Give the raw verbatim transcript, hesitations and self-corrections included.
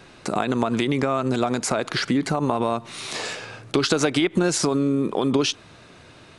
einem Mann weniger eine lange Zeit gespielt haben, aber durch das Ergebnis und, und durch